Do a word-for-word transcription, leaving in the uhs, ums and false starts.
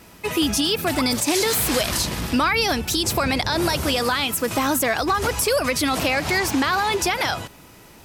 R P G for the Nintendo Switch. Mario and Peach form an unlikely alliance with Bowser, along with two original characters, Mallow and Geno.